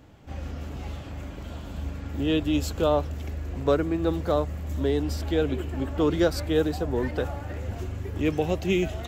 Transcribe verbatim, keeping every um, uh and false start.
ये जी इसका बर्मिंघम का मेन स्क्वायर, विक्टोरिया स्क्वायर इसे बोलते हैं। ये बहुत ही